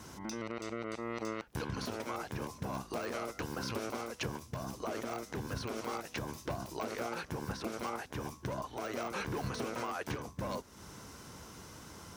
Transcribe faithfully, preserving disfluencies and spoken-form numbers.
Don't mess with my jambalaya. Don't mess with my jambalaya. Don't mess with my jambalaya. Don't mess with my jambalaya. Don't mess with my jambalaya.